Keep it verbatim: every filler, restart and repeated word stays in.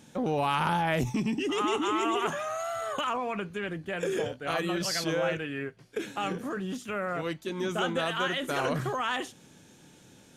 Why? I, I, I don't want to do it again, Salty. I'm not like, gonna lie to you. I'm pretty sure. We can use another I, It's tower. Gonna crash.